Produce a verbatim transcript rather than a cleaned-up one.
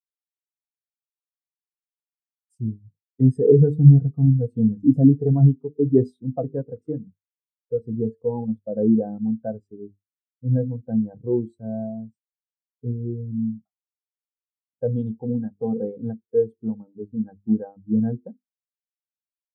Sí, esa- esas son mis recomendaciones. Y Salitre Mágico, pues ya es un parque de atracciones. Entonces ya es como más para ir a montarse en las montañas rusas. em, También hay como una torre en la que te desploman desde una altura bien alta.